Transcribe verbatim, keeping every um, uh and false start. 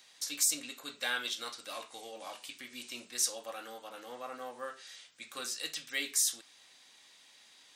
fixing liquid damage, not with alcohol. I'll keep repeating this over and over and over and over because it breaks with